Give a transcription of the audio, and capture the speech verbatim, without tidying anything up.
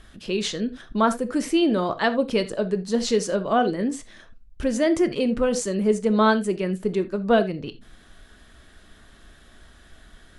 occasion, Master Cousineau, advocate of the Duchess of Orleans, presented in person his demands against the Duke of Burgundy.